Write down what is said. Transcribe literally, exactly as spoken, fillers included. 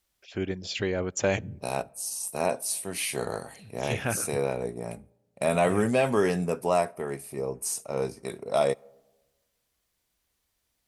Food industry, I would say. That's that's for sure. Yeah, I can Yeah. say that again. And I Yeah. remember in the blackberry fields, I was I